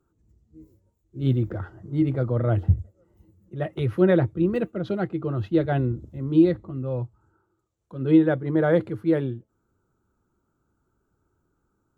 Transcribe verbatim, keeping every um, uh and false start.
Lírica, Lírica Corral. La, eh, fue una de las primeras personas que conocí acá en, en Míguez cuando, cuando vine la primera vez que fui al,